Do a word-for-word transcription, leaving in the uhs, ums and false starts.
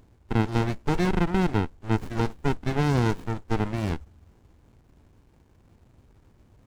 Tras la victoria de Milo, la ciudad fue privada de su autonomía.